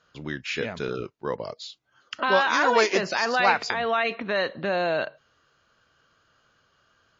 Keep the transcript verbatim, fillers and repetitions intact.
weird shit yeah. to robots. Uh, well, I like way, this. I like I like that the